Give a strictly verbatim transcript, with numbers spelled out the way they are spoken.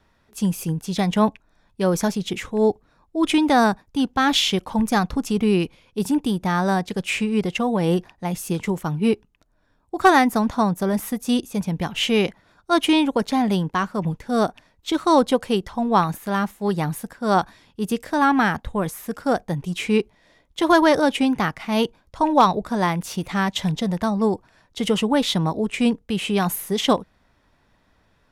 进行激战中。有消息指出，乌军的第八十空降突击旅已经抵达了这个区域的周围来协助防御。乌克兰总统泽伦斯基先前表示，俄军如果占领巴赫姆特之后，就可以通往斯拉夫扬斯克以及克拉马托尔斯克等地区，这会为俄军打开通往乌克兰其他城镇的道路。这就是为什么乌军必须要死守